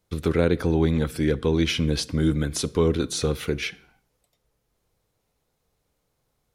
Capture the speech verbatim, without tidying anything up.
The radical wing of the abolitionist movement supported suffrage.